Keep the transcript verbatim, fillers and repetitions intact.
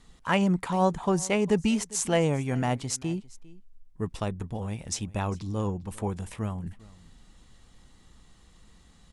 "I am called Jose the Beast Slayer, your majesty," replied the boy as he bowed low before the throne.